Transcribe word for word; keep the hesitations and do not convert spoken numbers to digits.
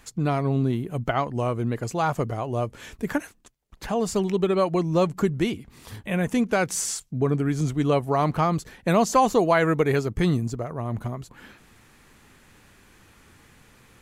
not only about love and make us laugh about love, they kind of tell us a little bit about what love could be. And I think that's one of the reasons we love rom-coms, and it's also why everybody has opinions about rom-coms.